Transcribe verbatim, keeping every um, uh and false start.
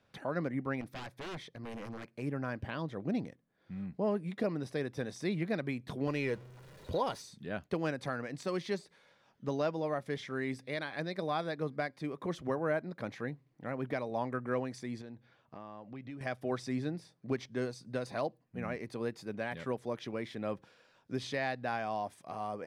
tournament, you bring in five fish, I mean, and like eight or nine pounds are winning it. Mm. Well, you come in the state of Tennessee, you're going to be twenty plus yeah. to win a tournament. And so it's just the level of our fisheries. And I, I think a lot of that goes back to, of course, where we're at in the country. Right? We've got a longer growing season. Uh, we do have four seasons, which does does help. You know, it's, it's the natural yep. fluctuation of the shad die off. Uh,